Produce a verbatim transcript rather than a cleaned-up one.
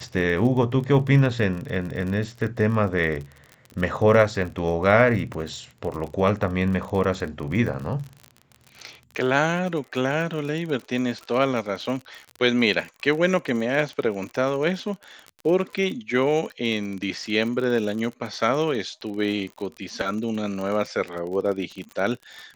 Este, Hugo, ¿tú qué opinas en, en, en este tema de mejoras en tu hogar y pues por lo cual también mejoras en tu vida, ¿no? Claro, claro, Leiber, tienes toda la razón. Pues mira, qué bueno que me hayas preguntado eso, porque yo en diciembre del año pasado estuve cotizando una nueva cerradura digital